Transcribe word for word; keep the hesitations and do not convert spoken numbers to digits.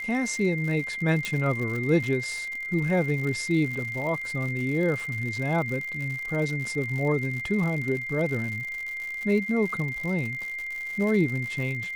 Cassian makes mention of a religious who, having received a box on the ear from his abbot in presence of more than two hundred brethren, made no complaint, nor even changed